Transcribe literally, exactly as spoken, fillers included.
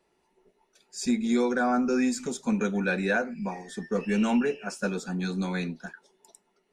Siguió grabando discos con regularidad bajo su propio nombre hasta los años noventa.